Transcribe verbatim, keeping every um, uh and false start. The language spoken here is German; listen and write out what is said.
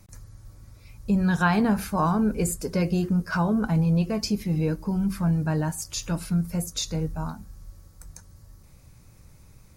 In reiner Form ist dagegen kaum eine negative Wirkung von Ballaststoffen feststellbar.